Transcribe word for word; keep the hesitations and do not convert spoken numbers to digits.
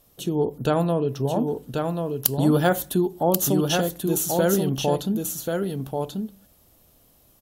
To download a drone, to download a drone, you have to also you check. Have to this is very important. This is very important.